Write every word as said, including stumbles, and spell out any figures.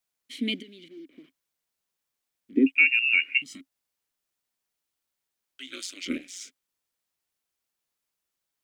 mai deux mille vingt-trois. Los Angeles.